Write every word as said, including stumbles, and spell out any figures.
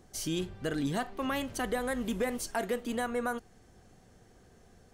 Si terlihat pemain cadangan di bench Argentina memang